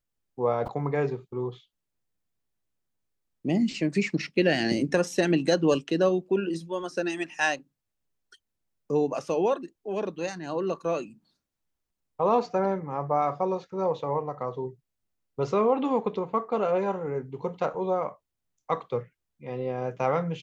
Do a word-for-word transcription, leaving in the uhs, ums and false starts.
وهكون مجهز الفلوس. ماشي، مفيش مشكلة. يعني انت بس اعمل جدول كده، وكل اسبوع مثلا اعمل حاجة، هو بقى صور لي برضه، يعني هقول لك رأيي. خلاص تمام، هبقى اخلص كده واصور لك على طول. بس انا برضو كنت بفكر اغير الديكور بتاع الاوضه اكتر، يعني تعبان من